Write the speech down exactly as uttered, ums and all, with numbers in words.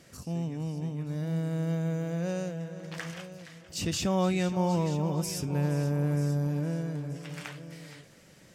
خونه چشای مسلم